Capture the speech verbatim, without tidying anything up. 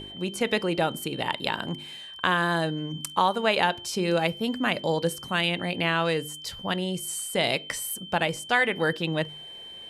We typically don't see that young. Um, all the way up to, I think my oldest client right now is twenty-six, but I started working with